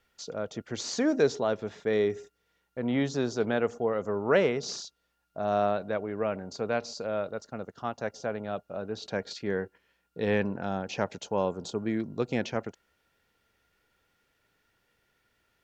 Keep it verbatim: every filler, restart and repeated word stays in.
uh, to pursue this life of faith and uses a metaphor of a race uh, that we run. And so that's uh, that's kind of the context setting up uh, this text here in uh, chapter twelve. And so we'll be looking at chapter twelve.